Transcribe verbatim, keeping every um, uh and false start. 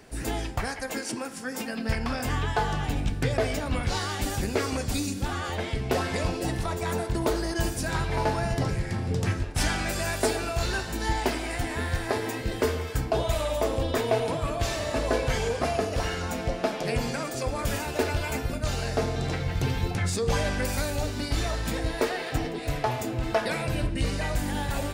Got to risk my freedom and my baby, I'm a and I'm a geek. And if I gotta do a little time away, tell me that you'll all look back. Oh, oh, oh. Ain't none so worry I got a life put away, so everything will be okay.